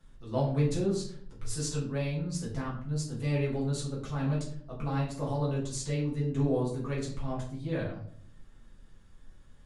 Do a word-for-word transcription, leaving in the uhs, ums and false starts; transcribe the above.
The long winters, the persistent rains, the dampness, the variableness of the climate oblige the hollander to stay within doors the greater part of the year.